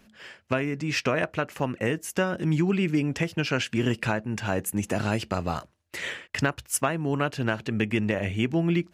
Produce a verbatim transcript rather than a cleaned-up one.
weil die Steuerplattform Elster im Juli wegen technischer Schwierigkeiten teils nicht erreichbar war. Knapp zwei Monate nach dem Beginn der Erhebung liegt